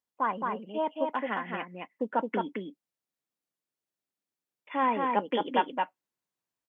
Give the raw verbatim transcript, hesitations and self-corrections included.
ใส่ในแทบทุกอาหารเนี่ยคือกะปิใช่กะปิแบบแบบ